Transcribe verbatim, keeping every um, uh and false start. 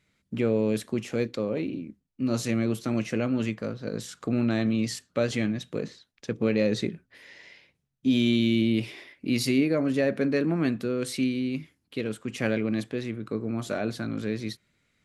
Yo escucho de todo y no sé, me gusta mucho la música, o sea, es como una de mis pasiones, pues, se podría decir. Y, y sí, digamos, ya depende del momento si quiero escuchar algo en específico como salsa, no sé si